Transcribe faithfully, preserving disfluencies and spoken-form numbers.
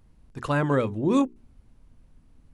The clamor of whoop